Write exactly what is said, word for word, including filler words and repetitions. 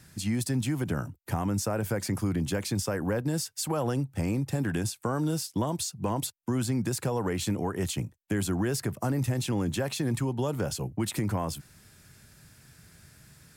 is used in Juvederm. Common side effects include injection site redness, swelling, pain, tenderness, firmness, lumps, bumps, bruising, discoloration, or itching. There's a risk of unintentional injection into a blood vessel, which can cause